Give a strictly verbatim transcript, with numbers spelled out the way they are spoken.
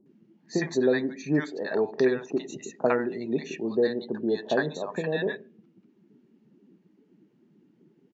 Since the language used at our parents' kids is currently English, will there need to be a Chinese option added?